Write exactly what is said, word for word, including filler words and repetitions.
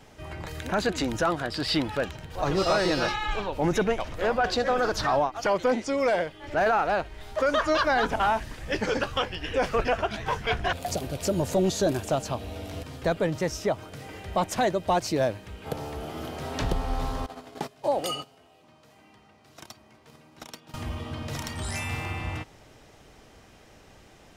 他是紧张还是兴奋？哦，又到店了。我们这边要不要切到那个槽啊？小珍珠嘞，来了来了，珍珠奶茶，有道理。长得这么丰盛啊，杂草，等下被人家笑，把菜都拔起来了。哦。